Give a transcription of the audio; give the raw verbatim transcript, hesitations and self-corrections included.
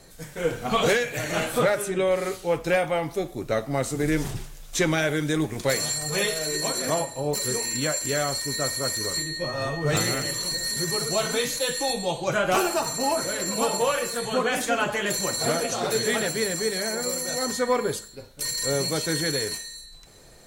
E, fraților, o treabă am făcut. Acum să vedem ce mai avem de lucru pe aici. Oh, oh, ia, ia ascultați, fraților. Vorbește tu, Mohor. Da, da, Mohor să vorbească la telefon. Bine, bine, bine, am să vorbesc. Vătăjele,